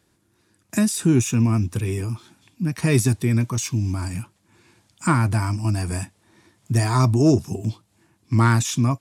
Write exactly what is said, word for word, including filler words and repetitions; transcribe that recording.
Ez hősöm Andrea, meg helyzetének a summája. Ádám a neve, de ábóvó, másnak